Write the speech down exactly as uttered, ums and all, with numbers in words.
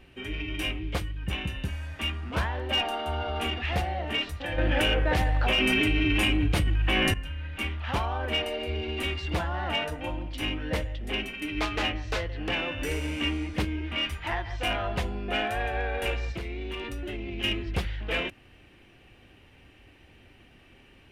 My love has turned her back on me. Heartaches, why won't you let me be? I said, now baby, have some mercy, please. Don't